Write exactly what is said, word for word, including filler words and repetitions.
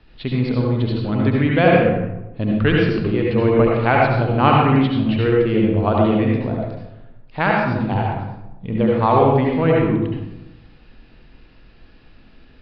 Chicken is only just one degree better, and principally enjoyed by cats who have not reached maturity in body and intellect. Cats, in fact, in their hollow decoy hoot,